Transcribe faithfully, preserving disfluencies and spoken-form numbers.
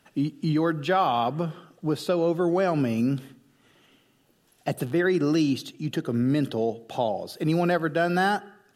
Your job was so overwhelming, at the very least, you took a mental pause. Anyone ever done that?